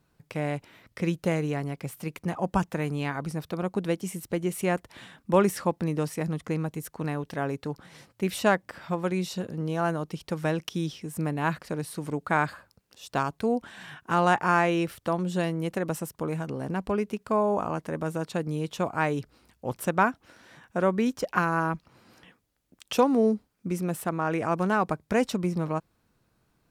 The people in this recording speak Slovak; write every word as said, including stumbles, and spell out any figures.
nejaké kritéria, nejaké striktné opatrenia, aby sme v tom roku dvetisícpäťdesiat boli schopní dosiahnuť klimatickú neutralitu. Ty však hovoríš nielen o týchto veľkých zmenách, ktoré sú v rukách štátu, ale aj v tom, že netreba sa spoliehať len na politikov, ale treba začať niečo aj od seba robiť. A čomu by sme sa mali, alebo naopak, prečo by sme vlastne